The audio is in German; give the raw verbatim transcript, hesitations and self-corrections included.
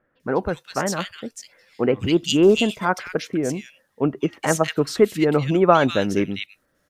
Mein Opa ist zweiundachtzig und er geht jeden Tag spazieren und ist einfach so fit, wie er noch nie war in seinem Leben.